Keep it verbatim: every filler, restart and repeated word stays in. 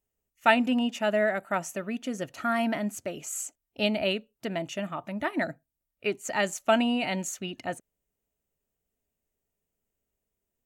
finding each other across the reaches of time and space in a dimension-hopping diner. It's as funny and sweet as